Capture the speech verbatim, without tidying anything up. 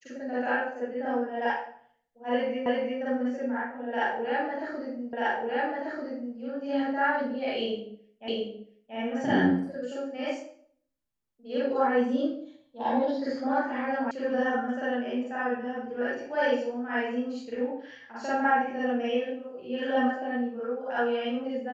تشوف أنت هتعرف تسددها والّا لأ، وهل الدين هل الدين ده مناسب معاك والّا لأ، ولمّا تاخد الد لأ، ولمّا تاخد الديون دي هتعمل بيها إيه، إيه، يعني مثلًا أنا إمم. كنت باشوف ناس بيبقوا عايزين يعملوا استثمار في حاجة معينة، يشتروا دهب مثلًا لإن سعر الدهب دلوقتي كويس، وهُم عايزين يشتروه عشان بعد كده لمّا يغلو يغلى مثلًا يبيعوه أو يعينوه للزمن